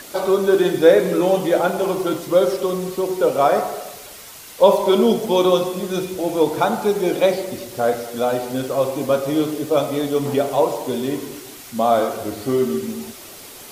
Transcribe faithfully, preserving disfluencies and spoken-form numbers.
Stunde denselben Lohn wie andere für zwölf Stunden Schufterei? Oft genug wurde uns dieses provokante Gerechtigkeitsgleichnis aus dem Matthäus-Evangelium hier ausgelegt, mal beschönigend,